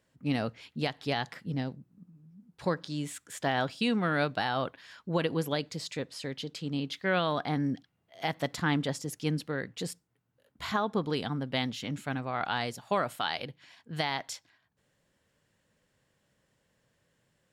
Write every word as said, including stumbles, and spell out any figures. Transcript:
you know, yuck, yuck, you know, Porky's style humor about what it was like to strip search a teenage girl. And at the time, Justice Ginsburg just palpably on the bench in front of our eyes, horrified that